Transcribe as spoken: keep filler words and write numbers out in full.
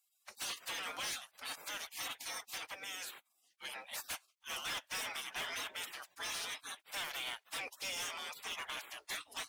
They may be for free activity at ten p m on Saturday, so don't let